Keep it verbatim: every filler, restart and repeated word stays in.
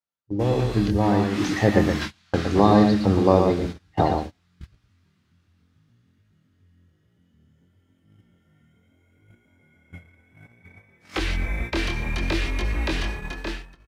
Love is life is heaven, but lives unloving hell.